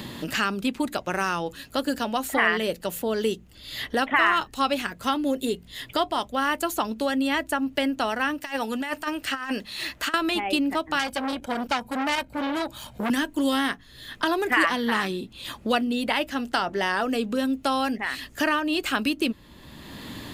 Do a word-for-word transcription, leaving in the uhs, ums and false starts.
คำที่พูดกับเราก็คือคำว่าโฟเลตกับโฟลิกแล้วก็พอไปหาข้อมูลอีกก็บอกว่าเจ้าสองตัวนี้จำเป็นต่อร่างกายของคุณแม่ตั้งครรภ์ถ้าไม่กินเข้าไปจะมีผลต่อคุณแม่คุณลูกโหน่ากลัวอ่ะแล้วมันคืออะไรวันนี้ได้คำตอบแล้วในเบื้องต้นคราวนี้ถามพี่ติ๋ม